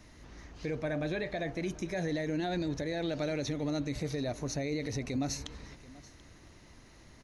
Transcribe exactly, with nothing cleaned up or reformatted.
Pero para mayores características de la aeronave me gustaría darle la palabra al señor comandante en jefe de la Fuerza Aérea, que es el que más